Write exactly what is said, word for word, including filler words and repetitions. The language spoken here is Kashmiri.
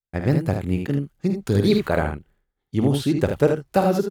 امین تکنیکن ہٕنٛدۍ تعریف کران یمو سۭتۍ دفتر تازٕ